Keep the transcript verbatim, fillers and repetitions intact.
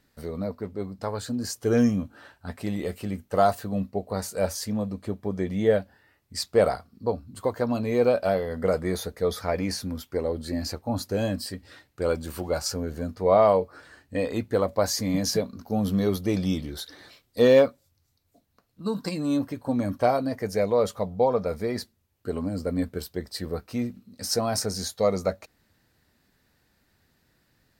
Né? Porque eu estava achando estranho aquele, aquele tráfego um pouco acima do que eu poderia esperar. Bom, de qualquer maneira, agradeço aqui aos raríssimos pela audiência constante, pela divulgação eventual é, e pela paciência com os meus delírios. É, não tem nem o que comentar, né? Quer dizer, lógico, a bola da vez, pelo menos da minha perspectiva aqui, são essas histórias da